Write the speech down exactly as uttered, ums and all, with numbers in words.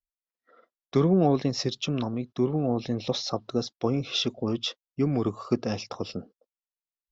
Дөрвөн уулын сэржим номыг дөрвөн уулын лус савдагаас буян хишиг гуйж юм өргөхөд айлтгуулна.